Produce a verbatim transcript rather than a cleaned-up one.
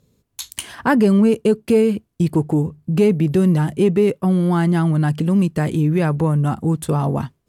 A ga-enwe oke ikuku ga-ebido na ebe ọwụwa anyanwụ na kilomita iri abụọ na otu awa.